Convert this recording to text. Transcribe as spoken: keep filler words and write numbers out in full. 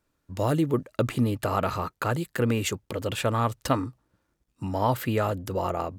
बालिवुड् अभिनेतारः कार्यक्रमेषु प्रदर्शनार्थं माऴिया द्वारा